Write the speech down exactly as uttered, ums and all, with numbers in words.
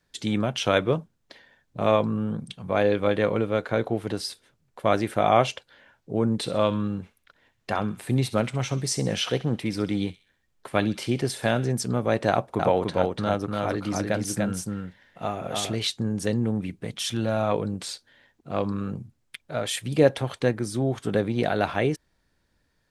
die Mattscheibe, ähm, weil, weil der Oliver Kalkofe das quasi verarscht. Und ähm, da finde ich es manchmal schon ein bisschen erschreckend, wie so die Qualität des Fernsehens immer weiter abgebaut hat. Ne? Also gerade diese ganzen äh, schlechten Sendungen wie Bachelor und ähm, äh, Schwiegertochter gesucht oder wie die alle heißen.